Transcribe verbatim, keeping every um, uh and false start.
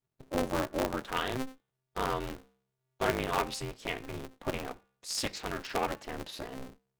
over over time. Um, but I mean, obviously, you can't be putting up six hundred shot attempts and